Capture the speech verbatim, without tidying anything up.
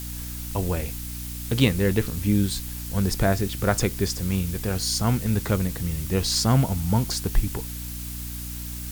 away. Again, there are different views on this passage, but I take this to mean that there are some in the covenant community, there's some amongst the people